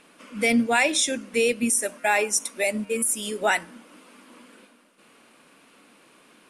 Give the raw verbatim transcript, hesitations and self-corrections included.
Then why should they be surprised when they see one?